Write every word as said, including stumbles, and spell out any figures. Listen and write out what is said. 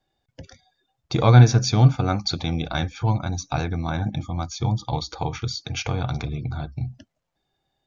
Die Organisation verlangt zudem die Einführung eines allgemeinen Informationsaustausches in Steuerangelegenheiten.